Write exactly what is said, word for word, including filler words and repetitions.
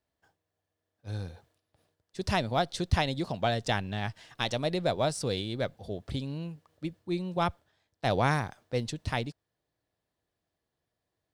เออชุดไทยหมายความว่าชุดไทยในยุคของบารจันนะอาจจะไม่ได้แบบว่าสวยแบบโอ้โหพริ้งวิบวิ้งวับแต่ว่าเป็นชุดไทยที่